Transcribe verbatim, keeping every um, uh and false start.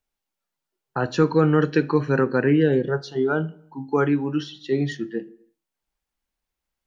Atzoko Norteko Ferrokarrila irratsaioan kukuari buruz hitz egin zuten.